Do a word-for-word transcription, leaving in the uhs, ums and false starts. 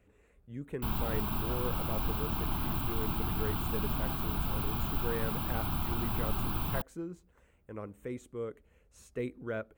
You can find more about the work that she's doing for the great state of Texas on Instagram at Julie Johnson Texas, and on Facebook, State Rep